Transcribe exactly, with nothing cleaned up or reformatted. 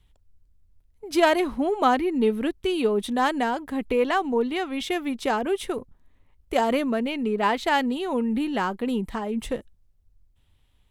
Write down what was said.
જ્યારે હું મારી નિવૃત્તિ યોજનાના ઘટેલા મૂલ્ય વિશે વિચારું છું, ત્યારે મને નિરાશાની ઊંડી લાગણી થાય છે.